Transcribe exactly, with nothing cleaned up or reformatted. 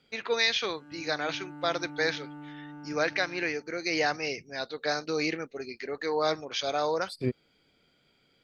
ir con eso y ganarse un par de pesos. Igual, Camilo, yo creo que ya me, me va tocando irme porque creo que voy a almorzar ahora. Sí.